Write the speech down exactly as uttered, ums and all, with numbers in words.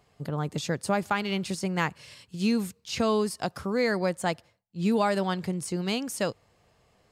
I'm going to like the shirt. So I find it interesting that you've chose a career where it's like, you are the one consuming. So